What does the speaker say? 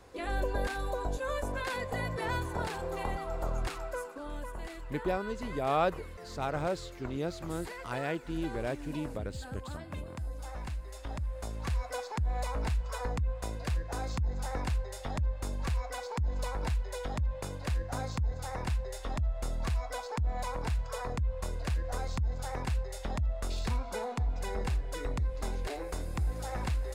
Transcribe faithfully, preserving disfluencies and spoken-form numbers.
مےٚ پیٛاو نہٕ زِ یاد سارہَس چُنیاہَس منٛز آئی آئی ٹی ویلاچوری برس پٮ۪ٹھ سمکھُن۔